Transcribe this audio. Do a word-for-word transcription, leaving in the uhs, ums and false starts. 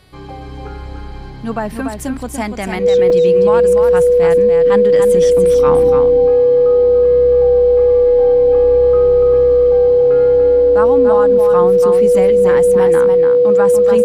Nur bei fünfzehn Prozent der Menschen, die wegen Mordes gefasst werden, handelt es sich um Frauen. Warum morden Frauen so viel seltener als Männer? Und was bringt